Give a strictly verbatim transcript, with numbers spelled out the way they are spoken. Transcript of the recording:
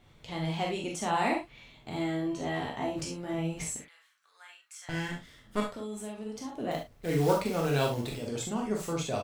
kind of heavy guitar, and uh, I do my sort of light uh, vocals over the top of it. Now, you're working on an album together. It's not your first album.